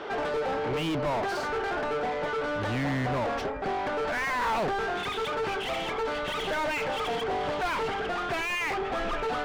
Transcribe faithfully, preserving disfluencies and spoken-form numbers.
Me, boss. You not. Ow! Stop it! Stop!